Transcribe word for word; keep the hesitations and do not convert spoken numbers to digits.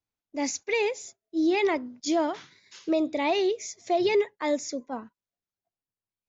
Després hi he anat jo mentre ells feien el sopar.